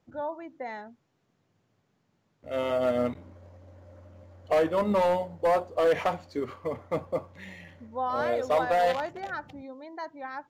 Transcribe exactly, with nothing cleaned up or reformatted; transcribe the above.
Go with them. Um, I don't know, but I have to. Why? Uh, why? Why do you have to? You mean that you have